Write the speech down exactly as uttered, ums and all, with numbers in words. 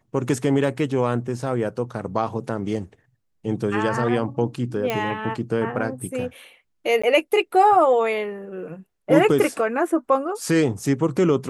Porque es que mira que yo antes sabía tocar bajo también. Entonces yo ya Ah, sabía un poquito, ya tenía un ya, poquito de ah, sí. práctica. ¿El eléctrico o el Uy, pues eléctrico, no? Supongo. sí, sí, porque el otro